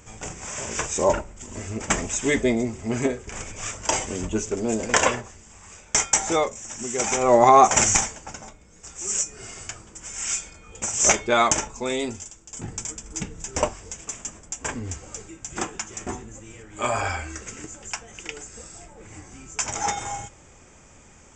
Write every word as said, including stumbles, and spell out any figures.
So I'm sweeping in just a minute. So we got that all hot, wiped out, clean. Uh.